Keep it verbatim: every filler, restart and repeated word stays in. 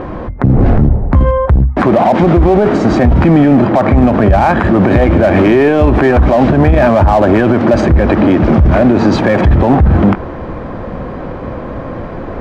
Voor de appelen bijvoorbeeld, dat zijn tien miljoen verpakkingen op een jaar. We bereiken daar heel veel klanten mee en we halen heel veel plastic uit de keten. Dus het is vijftig ton.